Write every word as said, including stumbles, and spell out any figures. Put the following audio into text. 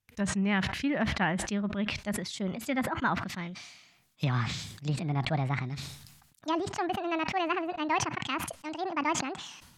Das nervt viel öfter als die Rubrik Das ist schön. Ist dir das auch mal aufgefallen? Ja, liegt in der Natur der Sache, ne? Ja, liegt schon ein bisschen in der Natur der Sache. Wir sind ein deutscher Podcast und reden über Deutschland.